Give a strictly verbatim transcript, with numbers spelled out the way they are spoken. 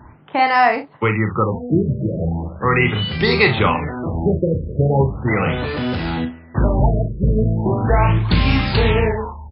Ken Oates. Whether you've got a big job or an even bigger job, get that Ken Oates feeling.